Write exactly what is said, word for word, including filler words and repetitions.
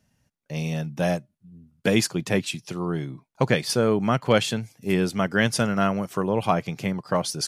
And that basically takes you through. Okay, so my question is, my grandson and I went for a little hike and came across this